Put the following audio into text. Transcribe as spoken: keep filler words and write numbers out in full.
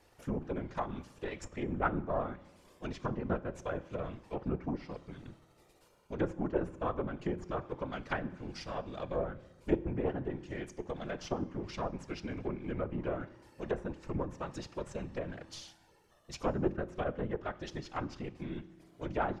Flog dann einen Kampf, der extrem lang war und ich konnte ihn bei Verzweifler auch nur two-shotten. Und das Gute ist zwar, wenn man Kills macht, bekommt man keinen Flugschaden, aber mitten während den Kills bekommt man halt schon Flugschaden zwischen den Runden immer wieder. Und das sind fünfundzwanzig Prozent Damage. Ich konnte mit Verzweifler hier praktisch nicht antreten. Und ja, ich